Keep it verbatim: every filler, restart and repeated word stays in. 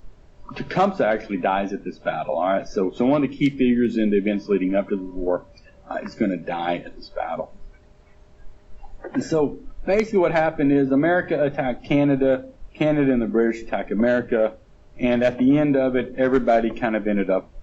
Tecumseh actually dies at this battle. All right, so so one of the key figures in the events leading up to the war uh, is going to die at this battle. And so basically, what happened is America attacked Canada, Canada and the British attacked America, and at the end of it, everybody kind of ended up